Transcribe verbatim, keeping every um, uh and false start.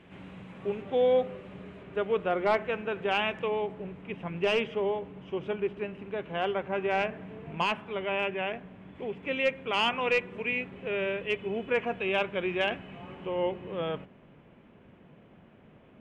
उनको जब वो दरगाह के अंदर जाएं तो उनकी समझाइश हो, सोशल डिस्टेंसिंग का ख्याल रखा जाए, मास्क लगाया जाए, तो उसके लिए एक प्लान और एक पूरी एक रूपरेखा तैयार करी जाए। तो